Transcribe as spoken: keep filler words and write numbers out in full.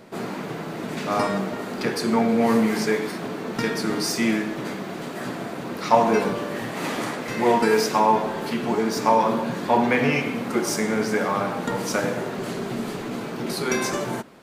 um, get to know more music, get to see how the world is, how people is, how how many good singers there are outside. So it's